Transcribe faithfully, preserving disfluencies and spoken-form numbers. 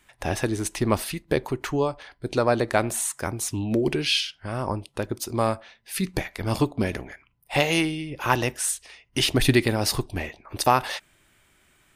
Da ist ja dieses Thema Feedback-Kultur mittlerweile ganz, ganz modisch, ja, und da gibt's immer Feedback, immer Rückmeldungen. Hey, Alex, ich möchte dir gerne was rückmelden. Und zwar,